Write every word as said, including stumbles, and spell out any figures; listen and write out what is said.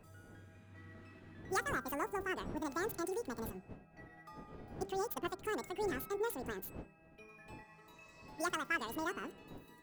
The S L F is a low-flow fogger with an advanced anti-leak mechanism. It creates the perfect climate for greenhouse and nursery plants. The S L F fogger is made up of